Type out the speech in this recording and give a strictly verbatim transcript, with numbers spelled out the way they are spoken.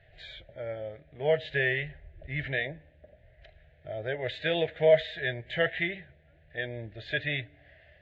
uh, Lord's Day evening, uh, they were still, of course, in Turkey, in the city